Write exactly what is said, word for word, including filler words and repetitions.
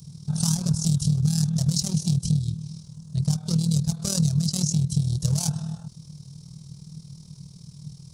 คล้ายกับ ซี ที มากแต่ไม่ใช่ ซี ที นะครับตัว Linear Coupler เนี่ยไม่ใช่ ซี ที แต่ว่า